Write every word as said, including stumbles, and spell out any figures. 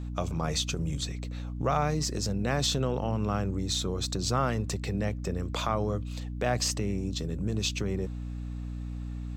of Maestro Music. Rise is a national online resource designed to connect and empower backstage and administrative